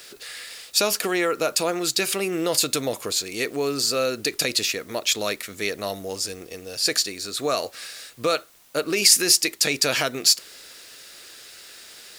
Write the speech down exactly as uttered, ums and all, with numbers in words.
South Korea at that time was definitely not a democracy. It was a dictatorship, much like Vietnam was in, in the sixties as well. But at least this dictator hadn't...